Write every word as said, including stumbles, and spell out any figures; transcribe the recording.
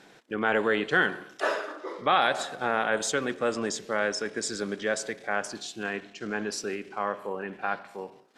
no matter where you turn. But uh, I was certainly pleasantly surprised. Like, this is a majestic passage tonight, tremendously powerful and impactful.